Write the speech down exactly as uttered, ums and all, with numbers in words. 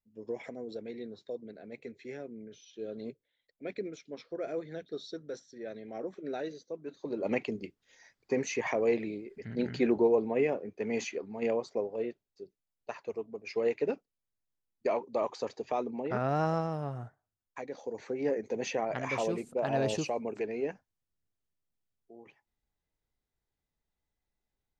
بنروح انا وزمايلي نصطاد من اماكن فيها مش يعني اماكن مش مشهوره قوي هناك للصيد، بس يعني معروف ان اللي عايز يصطاد بيدخل الاماكن دي. تمشي حوالي اتنين م- كيلو جوه الميه، انت ماشي الميه واصله لغايه تحت الركبه بشويه كده. دي أق- ده اقصى ارتفاع للميه. اه. حاجه خرافيه، انت ماشي ع- انا حواليك بشوف انا بقى بشوف شعاب مرجانيه. قول.